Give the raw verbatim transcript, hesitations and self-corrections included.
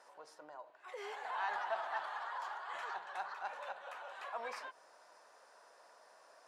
was the milk. and, and we